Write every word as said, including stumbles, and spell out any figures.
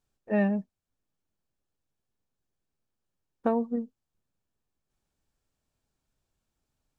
É, talvez.